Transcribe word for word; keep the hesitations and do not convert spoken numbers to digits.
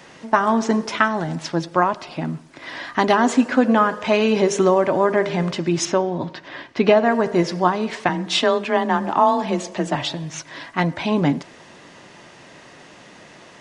thousand talents was brought to him. And as he could not pay, his Lord ordered him to be sold, together with his wife and children and all his possessions, and payment